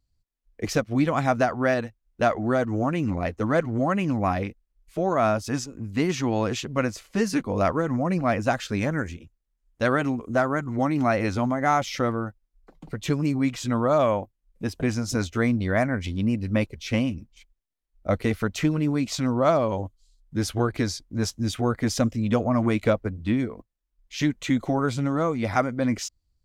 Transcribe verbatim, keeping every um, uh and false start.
Except we don't have that red, that red warning light. The red warning light for us isn't visual, it should, but it's physical. That red warning light is actually energy. That red, that red warning light is, oh my gosh, Trevor, for too many weeks in a row, this business has drained your energy. You need to make a change. Okay, for too many weeks in a row, this work is this this work is something you don't want to wake up and do. Shoot, two quarters in a row, you haven't been ex-